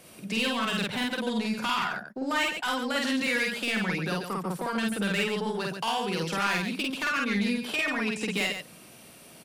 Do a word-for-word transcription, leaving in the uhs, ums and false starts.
deal on a dependable new car. Like a legendary Camry built for performance and available with all-wheel drive, you can count on your new Camry to get